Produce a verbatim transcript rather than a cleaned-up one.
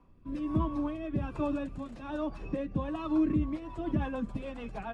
Mismo mueve a todo el condado, de todo el aburrimiento ya los tiene.